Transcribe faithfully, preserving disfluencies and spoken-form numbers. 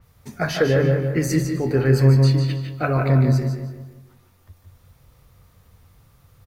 H L M hésite pour des raisons éthiques à l'organiser.